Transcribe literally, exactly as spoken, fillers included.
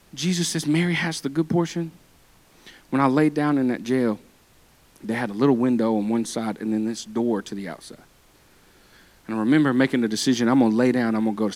Jesus says Mary has the good portion. When I laid down in that jail, they had a little window on one side and then this door to the outside. And I remember making the decision, I'm going to lay down, I'm going to go to